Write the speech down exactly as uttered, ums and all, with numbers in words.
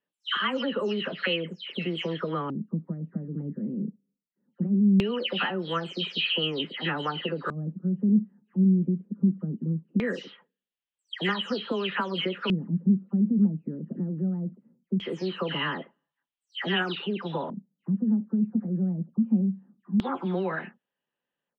I was always afraid to do things alone before I started my journey. But I knew if I wanted to change and I wanted to grow as a person, I needed to confront those fears. And that's what solo travel did for me. I confronted my fears and I realized this isn't so bad. And that I'm capable. After that first trip, I realized, okay, I want more.